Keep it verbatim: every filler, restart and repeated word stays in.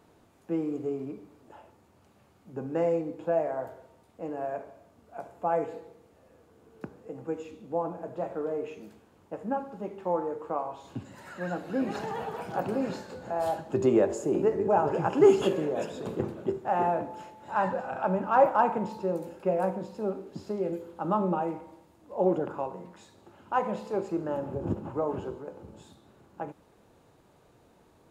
be the, the main player in a, a fight in which won a decoration. If not the Victoria Cross, then at least, at least uh, the D F C. The, well, at least the D F C. um, and uh, I mean, I, I can still, Gay, I can still see in, among my older colleagues, I can still see men with rows of ribbons.